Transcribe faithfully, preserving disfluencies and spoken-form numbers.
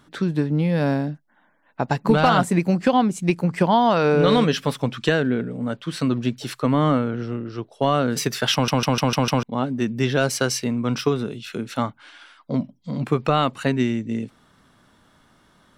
tous devenus... Euh... Ah, pas copains, bah, hein, c'est des concurrents, mais c'est des concurrents... Euh... Non, non, mais je pense qu'en tout cas, le, le, on a tous un objectif commun, euh, je, je crois, c'est de faire changer, changer, changer, changer, changer. Ouais, d- déjà, ça, c'est une bonne chose. Il faut, enfin, on ne peut pas, après, des... des...